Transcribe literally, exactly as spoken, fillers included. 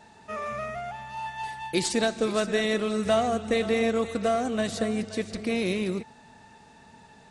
इशरत वदे रुलदा तेरे रुखदा नशई चिटके